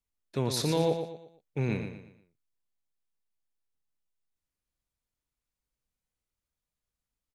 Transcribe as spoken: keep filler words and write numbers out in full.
でもその、うん。